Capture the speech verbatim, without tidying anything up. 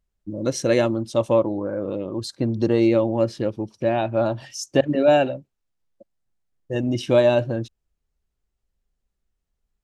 أنا لسه راجع من سفر و... واسكندرية ومصيف وبتاع، فاستني بقى لا، استني شوية مثلا.